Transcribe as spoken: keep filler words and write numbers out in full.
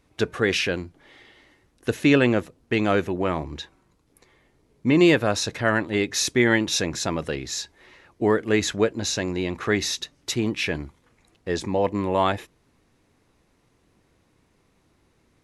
depression, the feeling of being overwhelmed. Many of us are currently experiencing some of these, or at least witnessing the increased tension as modern life